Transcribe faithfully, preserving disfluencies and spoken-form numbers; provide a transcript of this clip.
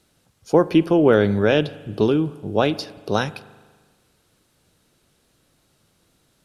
Four people wearing red, blue, white, black.